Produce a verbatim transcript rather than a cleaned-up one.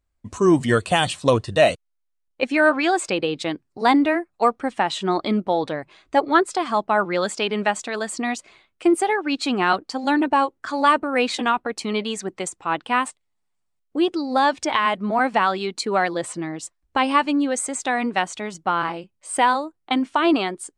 Improve your cash flow today. If you're a real estate agent, lender, or professional in Boulder that wants to help our real estate investor listeners, consider reaching out to learn about collaboration opportunities with this podcast. We'd love to add more value to our listeners by having you assist our investors buy, sell, and finance